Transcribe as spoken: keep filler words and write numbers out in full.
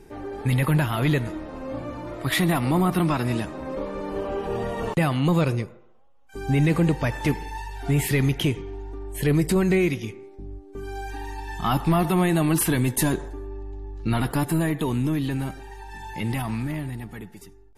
നിന്നെ കൊണ്ട് ആവില്ലെന്ന്. പക്ഷെ എന്റെ അമ്മ മാത്രം പറഞ്ഞില്ല. എന്റെ അമ്മ പറഞ്ഞു നിന്നെ കൊണ്ട് പറ്റും, നീ ശ്രമിക്ക്, ശ്രമിച്ചുകൊണ്ടേയിരിക്കും. ആത്മാർത്ഥമായി നമ്മൾ ശ്രമിച്ചാൽ നടക്കാത്തതായിട്ട് ഒന്നുമില്ലെന്ന് എന്റെ അമ്മയാണ് എന്നെ പഠിപ്പിച്ചത്.